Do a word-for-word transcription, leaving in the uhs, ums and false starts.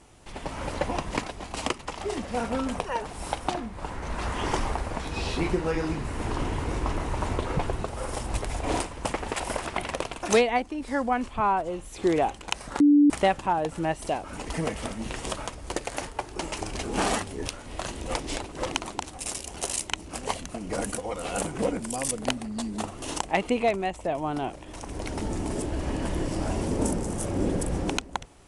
Shaking like a leaf. Wait, I think her one paw is screwed up. That paw is messed up. Come here, Tommy. What you got going on? What did Mama do to you? I think I messed that one up.